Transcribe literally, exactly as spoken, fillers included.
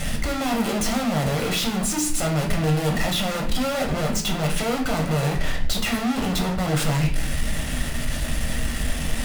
Good Maddie, and tell Mother if she insists on my coming in, I shall appeal at once to my fairy godmother to turn me into a butterfly.